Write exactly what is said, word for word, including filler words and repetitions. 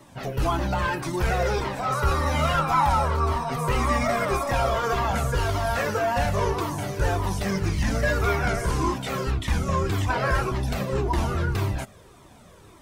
From one line to another, it's easy to discover there are seven levels, levels to the universe. Two, two, two, two, two, one.